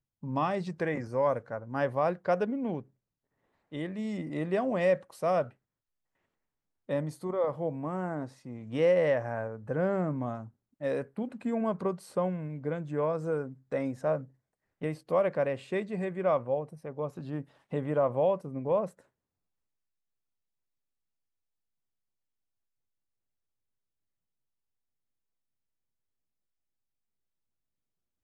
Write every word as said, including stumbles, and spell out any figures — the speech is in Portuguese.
Mais de três horas, cara, mas vale cada minuto. Ele, ele é um épico, sabe? É mistura romance, guerra, drama, é tudo que uma produção grandiosa tem, sabe? E a história, cara, é cheia de reviravoltas. Você gosta de reviravoltas, não gosta?